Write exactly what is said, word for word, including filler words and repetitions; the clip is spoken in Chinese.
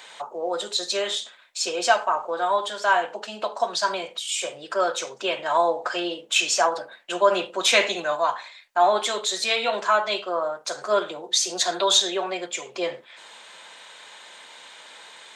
法国，我就直接写一下法国，然后就在 booking dot com 上面选一个酒店，然后可以取消的，如果你不确定的话，然后就直接用它那个整个流行程都是用那个酒店。